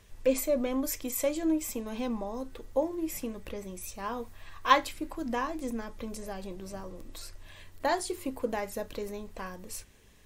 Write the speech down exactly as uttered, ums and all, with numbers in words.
Percebemos que, seja no ensino remoto ou no ensino presencial, há dificuldades na aprendizagem dos alunos. Das dificuldades apresentadas,